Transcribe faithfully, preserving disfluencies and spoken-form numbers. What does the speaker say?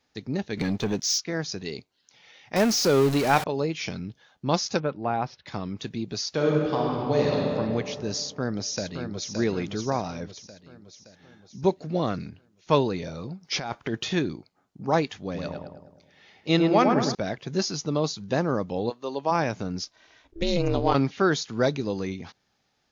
significant of its scarcity. And so the appellation must have at last come to be bestowed upon the whale from which this spermaceti was really derived. Book One, Folio, Chapter Two, Right Whale. In, In one, one respect, this is the most venerable of the Leviathans, being the one first regularly